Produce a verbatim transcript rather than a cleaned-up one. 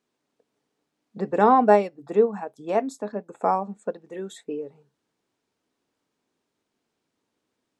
De brân by it bedriuw hat ernstige gefolgen foar de bedriuwsfiering.